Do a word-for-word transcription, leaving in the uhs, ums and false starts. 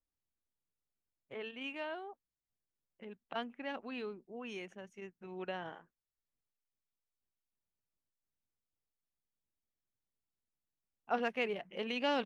El hígado, el páncreas, uy, uy, uy, esa sí es dura. O sea, quería el hígado,